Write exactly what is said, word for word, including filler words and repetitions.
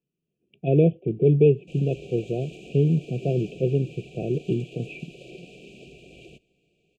Alors que Golbez kidnappe Rosa, Ring s'empare du troisième cristal et il s'enfuit.